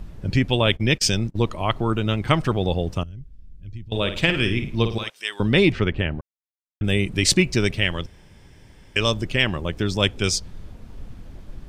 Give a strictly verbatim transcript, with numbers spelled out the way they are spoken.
And people like Nixon look awkward and uncomfortable the whole time. And people like Kennedy look like they were made for the camera. And they, they speak to the camera. They love the camera. Like there's like this